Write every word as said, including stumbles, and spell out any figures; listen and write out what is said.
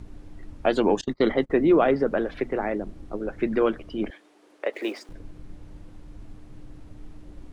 عايز ابقى وصلت للحته دي، وعايز ابقى لفيت العالم او لفيت دول كتير اتليست.